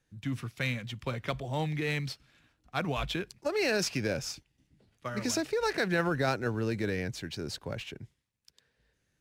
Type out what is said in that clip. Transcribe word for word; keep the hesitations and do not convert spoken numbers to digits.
do for fans. You play a couple home games. I'd watch it. Let me ask you this, Fire because away. I feel like I've never gotten a really good answer to this question.